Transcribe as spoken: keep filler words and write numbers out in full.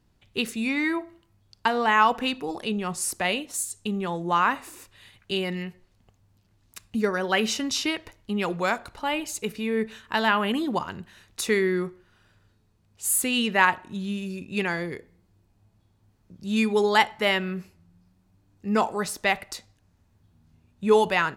If you allow people in your space, in your life, in your relationship, in your workplace, if you allow anyone to see that you, you know, you will let them not respect your boundaries,